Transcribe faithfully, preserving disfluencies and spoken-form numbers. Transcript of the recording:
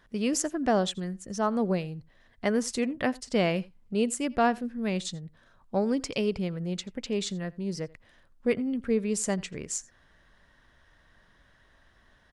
The use of embellishments is on the wane, and the student of today needs the above information only to aid him in the interpretation of music written in previous centuries.